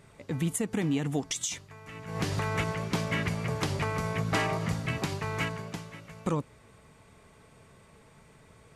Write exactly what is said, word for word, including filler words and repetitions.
vicepremijer Vučić. Pro